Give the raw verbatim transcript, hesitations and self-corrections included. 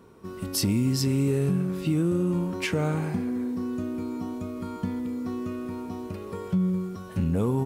It's easy if you try. And no